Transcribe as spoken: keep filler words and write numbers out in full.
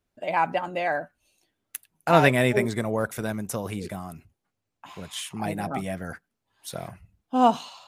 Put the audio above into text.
they have down there. I don't uh, think anything's going to work for them until he's gone, which might not be ever. So, oh,